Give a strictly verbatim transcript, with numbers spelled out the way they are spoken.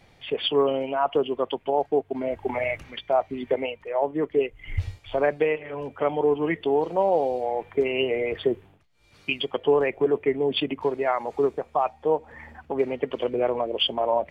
si è solo allenato e ha giocato poco come, come, come sta fisicamente. È ovvio che sarebbe un clamoroso ritorno, che se il giocatore è quello che noi ci ricordiamo, quello che ha fatto, ovviamente potrebbe dare una grossa mano anche